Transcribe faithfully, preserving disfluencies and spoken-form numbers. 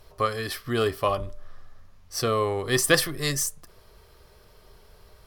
but it's really fun. So it's this it's